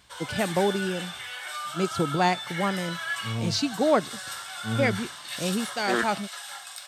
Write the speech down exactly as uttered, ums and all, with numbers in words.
the Cambodian mixed with black woman, mm. and she gorgeous. Mm-hmm. Hair, and he started talking.